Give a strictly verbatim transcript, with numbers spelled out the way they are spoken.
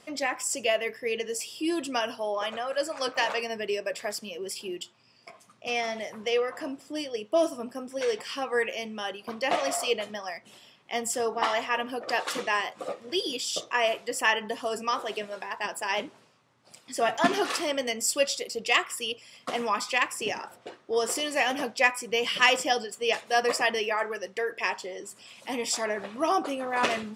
and jacks together created this huge mud hole. I know it doesn't look that big in the video, but trust me, it was huge. And they were completely, both of them completely covered in mud. You can definitely see it in Miller. And so while I had him hooked up to that leash, I decided to hose him off, like give him a bath outside. So I unhooked him and then switched it to Jaxie and washed Jaxie off. Well, as soon as I unhooked Jaxie, they hightailed it to the, the other side of the yard where the dirt patch is and just started romping around and